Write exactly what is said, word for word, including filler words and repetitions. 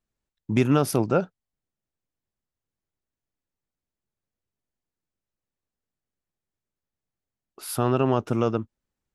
Bir nasıldı? Sanırım hatırladım.